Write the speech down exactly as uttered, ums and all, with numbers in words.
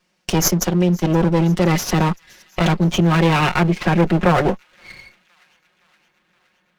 che essenzialmente il loro vero interesse era, era continuare a, a estrarre petrolio.